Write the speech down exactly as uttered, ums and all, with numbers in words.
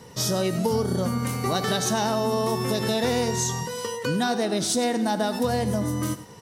Soy burro o atrasado, ¿qué querés? No debe ser nada bueno